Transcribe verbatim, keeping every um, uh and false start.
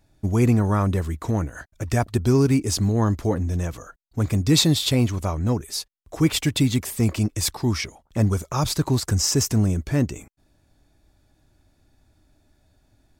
Waiting around every corner, adaptability is more important than ever. When conditions change without notice, quick strategic thinking is crucial. And with obstacles consistently impending,